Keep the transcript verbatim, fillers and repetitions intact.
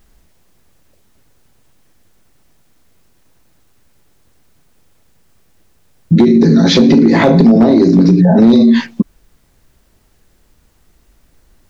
جدا عشان تبقي حد مميز، ما تبقي يعني